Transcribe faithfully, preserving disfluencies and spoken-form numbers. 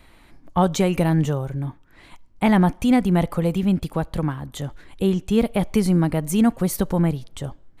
Oggi è il gran giorno. È la mattina di mercoledì ventiquattro maggio e il tir è atteso in magazzino questo pomeriggio.